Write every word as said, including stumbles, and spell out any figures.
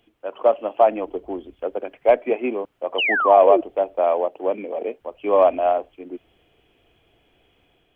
na tukawa tunafanya upekuzi. Sasa katikati ya hilo wakakutwa hao watu sasa watu wanne wale wakiwa wanasindikiza